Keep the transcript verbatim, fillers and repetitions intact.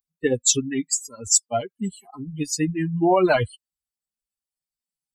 der zunächst als weiblich angesehenen Moorleiche.